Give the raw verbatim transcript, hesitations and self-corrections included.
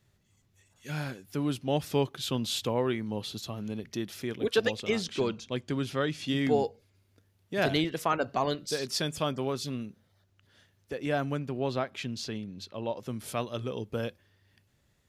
Yeah, there was more focus on story most of the time than it did feel like. Which I think is action. good. Like there was very few. But yeah, they needed to find a balance. At the same time, there wasn't. Yeah, and when there was action scenes, a lot of them felt a little bit